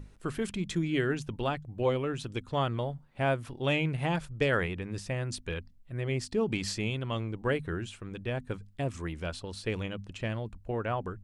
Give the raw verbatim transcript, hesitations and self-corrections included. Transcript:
For fifty-two years, the black boilers of the Clonmel have lain half buried in the sandspit, and they may still be seen among the breakers from the deck of every vessel sailing up the channel to Port Albert.